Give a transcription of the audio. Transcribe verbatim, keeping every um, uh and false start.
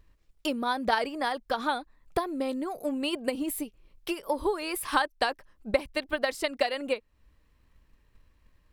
ਇਮਾਨਦਾਰੀ ਨਾਲ ਕਹਾਂ ਤਾਂ ਮੈਨੂੰ ਉਮੀਦ ਨਹੀਂ ਸੀ ਕੀ ਉਹ ਇਸ ਹੱਦ ਤੱਕ ਬਿਹਤਰ ਪ੍ਰਦਰਸ਼ਨ ਕਰਨਗੇ।